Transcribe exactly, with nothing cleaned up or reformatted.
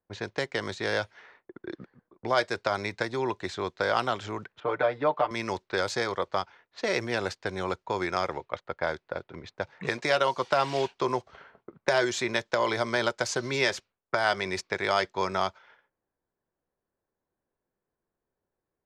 tekemisiä ja laitetaan niitä julkisuutta ja analysoidaan joka minuutti ja seurataan. Se ei mielestäni ole kovin arvokasta käyttäytymistä. En tiedä, onko tämä muuttunut täysin, että olihan meillä tässä mies pääministeri aikoinaan